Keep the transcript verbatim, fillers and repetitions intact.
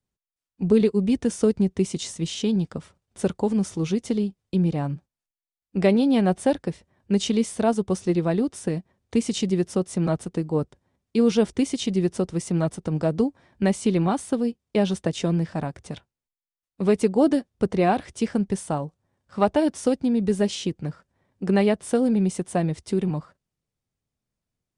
Были убиты сотни тысяч священников, церковнослужителей и мирян. Гонения на церковь начались сразу после революции, тысяча девятьсот семнадцатый год, и уже в тысяча девятьсот восемнадцатом году носили массовый и ожесточенный характер. В эти годы патриарх Тихон писал: «Хватают сотнями беззащитных, гноят целыми месяцами в тюрьмах,